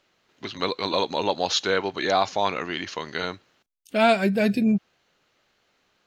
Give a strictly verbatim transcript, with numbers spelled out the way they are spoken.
was a lot, a lot more stable. But yeah, I found it a really fun game. Uh, I I didn't